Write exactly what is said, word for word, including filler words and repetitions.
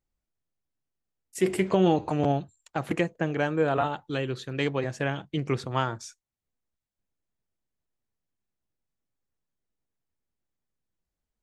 Sí, es que como, como África es tan grande, da la, la ilusión de que podría ser a- incluso más.